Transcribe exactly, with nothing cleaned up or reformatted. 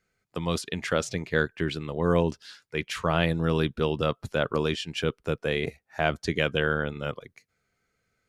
the most interesting characters in the world. They try and really build up that relationship that they have together, and that like